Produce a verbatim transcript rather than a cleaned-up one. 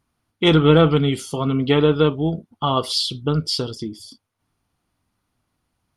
Irebraben yeffɣen mgal adabu ɣef ssebba n tsertit.